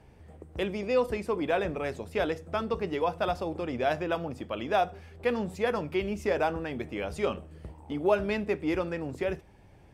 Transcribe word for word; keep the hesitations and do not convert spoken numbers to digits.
El video se hizo viral en redes sociales, tanto que llegó hasta las autoridades de la municipalidad, que anunciaron que iniciarán una investigación. Igualmente pidieron denunciar